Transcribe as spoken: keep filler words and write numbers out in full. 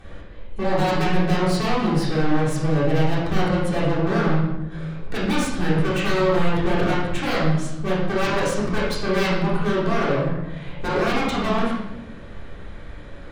You're welcome to Belshani's room this way that I have pockets ever known, but this time for Caroline went up trams, like the one that supports the Ramble Crew Burrow, in order to have